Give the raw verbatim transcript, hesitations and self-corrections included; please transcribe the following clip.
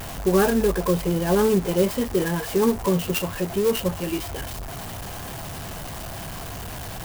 jugar lo que consideraban intereses de la nación con sus objetivos socialistas.